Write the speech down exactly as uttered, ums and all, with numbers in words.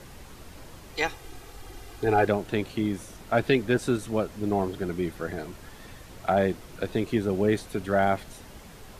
Yeah. And I don't think he's... I think this is what the norm's going to be for him. I I think he's a waste to draft